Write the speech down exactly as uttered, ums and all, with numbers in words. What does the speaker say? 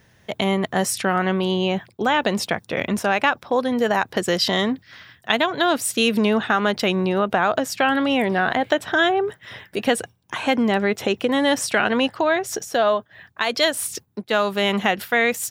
an astronomy lab instructor. And so I got pulled into that position. I don't know if Steve knew how much I knew about astronomy or not at the time, because I had never taken an astronomy course. So I just dove in head first.